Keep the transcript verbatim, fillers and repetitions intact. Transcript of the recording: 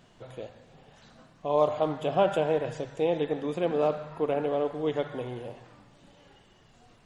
है और हम जहां चाहे रह सकते हैं, लेकिन दूसरे मज़हब को रहने वालों को कोई हक नहीं है।